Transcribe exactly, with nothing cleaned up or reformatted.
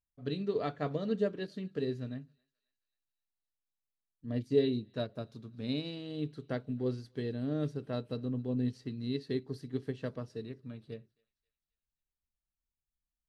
abrindo, acabando de abrir a sua empresa, né? Mas e aí, tá, tá tudo bem? Tu tá com boas esperanças? Tá, tá dando bom nesse início? Aí conseguiu fechar a parceria? Como é que é?